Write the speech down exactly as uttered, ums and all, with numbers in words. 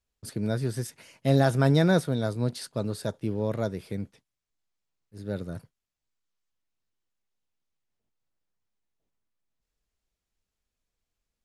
Los gimnasios es en las mañanas o en las noches cuando se atiborra de gente, es verdad.